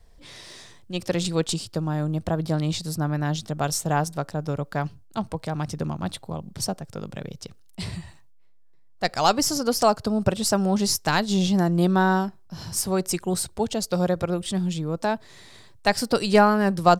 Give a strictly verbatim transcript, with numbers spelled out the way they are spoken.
Niektoré živočichy to majú nepravidelnejšie, to znamená, že treba raz, dvakrát do roka, no pokiaľ máte doma mačku alebo psa, tak to dobre viete. Tak, ale aby som sa dostala k tomu, prečo sa môže stať, že žena nemá svoj cyklus počas toho reprodukčného života, tak sú to ideálne dva